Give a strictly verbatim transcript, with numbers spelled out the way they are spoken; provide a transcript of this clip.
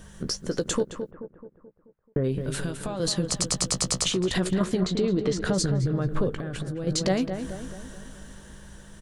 that the story of her father's hotel, she would have nothing to do with this cousin whom I put out of the way today?